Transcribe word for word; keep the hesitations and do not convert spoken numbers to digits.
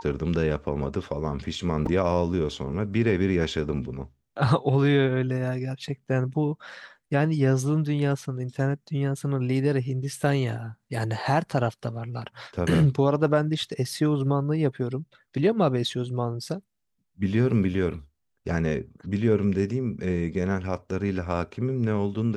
yaptırdım da yapamadı falan pişman diye ağlıyor sonra. Birebir yaşadım bunu. Oluyor öyle ya gerçekten. Bu yani yazılım dünyasının, internet dünyasının lideri Hindistan ya. Yani her tarafta varlar. Tabii. Bu arada ben de işte S E O uzmanlığı yapıyorum. Biliyor musun abi S E O uzmanlığı sen? Biliyorum biliyorum. Yani biliyorum dediğim e, genel hatlarıyla hakimim, ne olduğunu